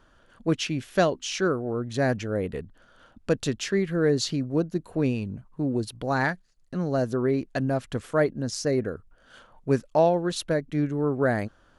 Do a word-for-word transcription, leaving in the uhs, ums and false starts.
which he felt sure were exaggerated, but to treat her as he would the queen, who was black and leathery enough to frighten a satyr, with all respect due to her rank,